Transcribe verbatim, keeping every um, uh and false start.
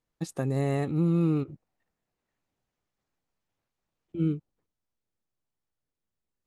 ましたね。うん。うん。